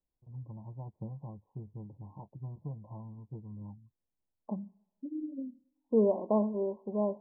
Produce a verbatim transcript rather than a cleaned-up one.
我们可能还是要减少次数比较好，毕竟健康最重要嘛。嗯，是啊，但是实在